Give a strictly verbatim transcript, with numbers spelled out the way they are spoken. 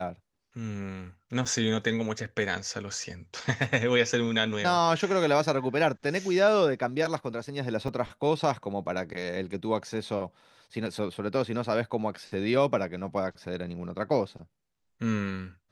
Mm, no sé, yo no tengo mucha esperanza, lo siento. Voy a hacer una nueva. No, yo creo que la vas a recuperar. Tené cuidado de cambiar las contraseñas de las otras cosas, como para que el que tuvo acceso, si no- so- sobre todo si no sabes cómo accedió, para que no pueda acceder a ninguna otra cosa. Mm.